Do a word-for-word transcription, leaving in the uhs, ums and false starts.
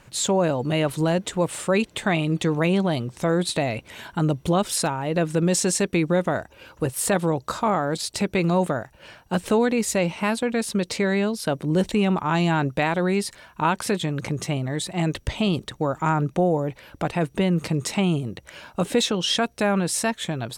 soil may have led to a freight train derailing Thursday on the bluff side of the Mississippi River, with several cars tipping over. Authorities say hazardous materials of lithium-ion batteries, oxygen containers, and paint were on board but have been contained. Officials shut down a section of